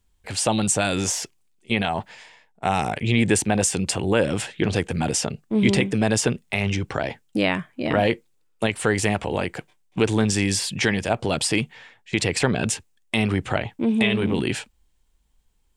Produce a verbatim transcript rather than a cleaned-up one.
If someone says, you know, uh, you need this medicine to live, you don't take the medicine. Mm-hmm. You take the medicine and you pray. Yeah, yeah. Right? Like, for example, like with Lindsay's journey with epilepsy, she takes her meds and we pray mm-hmm. and we believe.